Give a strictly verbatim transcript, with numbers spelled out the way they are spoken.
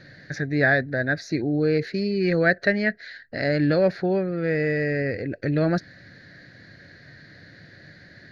دي عاد بقى نفسي. وفي هوايات تانية، آه، اللي هو فور، آه، اللي هو مثلا